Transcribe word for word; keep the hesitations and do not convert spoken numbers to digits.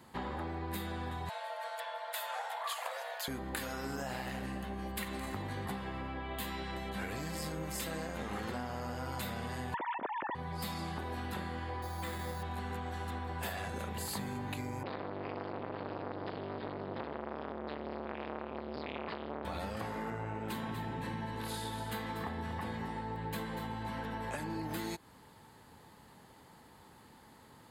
To collect reasons and lies, and I'm singing words, and we